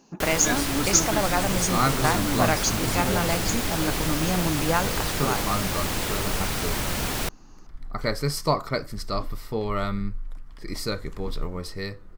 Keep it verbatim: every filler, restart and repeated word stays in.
L'empresa és cada vegada més important per explicar-ne l'èxit en l'economia mundial actual. Okay, so let's start collecting stuff before um, these circuit boards are always here.